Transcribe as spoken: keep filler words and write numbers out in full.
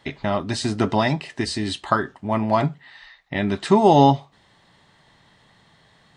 Now this is the blank, this is part one one, and the tool